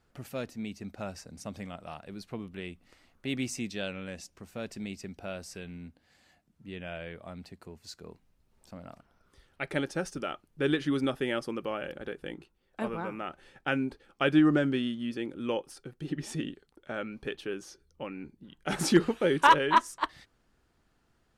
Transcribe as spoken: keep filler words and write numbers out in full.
prefer to meet in person, something like that. It was probably B B C journalist, prefer to meet in person, you know, I'm too cool for school, something like that. I can attest to that. There literally was nothing else on the bio, I don't think, oh, other wow. than that. And I do remember you using lots of B B C um, pictures on as your photos.